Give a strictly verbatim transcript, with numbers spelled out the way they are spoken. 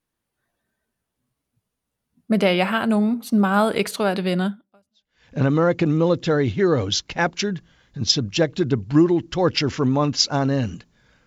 Men da jeg har nogle sådan meget ekstroverte venner. And American military heroes captured and subjected to brutal torture for months on end.